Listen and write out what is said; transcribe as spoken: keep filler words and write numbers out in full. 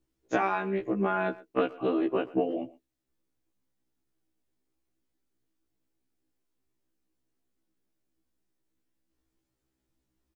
จานมีคนมาเปิดเผยเปิดวง